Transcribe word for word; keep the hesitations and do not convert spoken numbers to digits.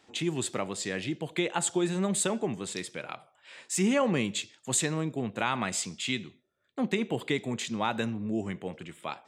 motivos para você agir porque as coisas não são como você esperava. Se realmente você não encontrar mais sentido, não tem por que continuar dando murro em ponto de faca.